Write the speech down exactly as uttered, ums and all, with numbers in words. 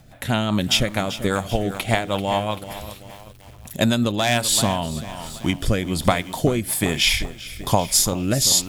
com and check out their whole catalog. And then the last song we played was by Koi Fish called Celestial.